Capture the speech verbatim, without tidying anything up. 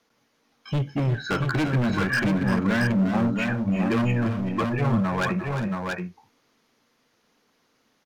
Кити с открытыми большими глазами молча, медленно смотрела на Вареньку.